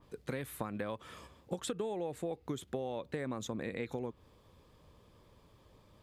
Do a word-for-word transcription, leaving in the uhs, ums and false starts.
träffande. Och också då låg fokus på teman som ekologi